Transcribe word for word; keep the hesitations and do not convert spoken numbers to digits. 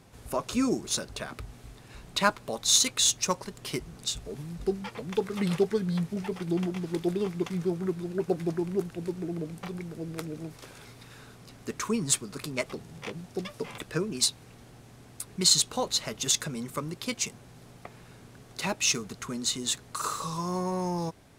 Fuck you, said Tap. Tap bought six chocolate kittens. The twins were looking at the ponies. Missus Potts had just come in from the kitchen. Tap showed the twins his car.